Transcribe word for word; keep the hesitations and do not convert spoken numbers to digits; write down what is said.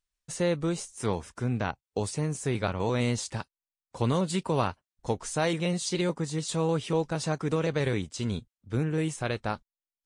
性物質を含んだ汚染水が漏洩した。この事故は、国際原子力事象評価尺度レベルいちに分類された。